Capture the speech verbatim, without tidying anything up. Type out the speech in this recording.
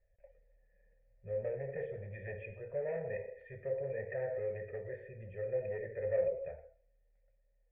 Normalmente suddivisa in cinque colonne, si propone il calcolo dei progressivi giornalieri per valuta.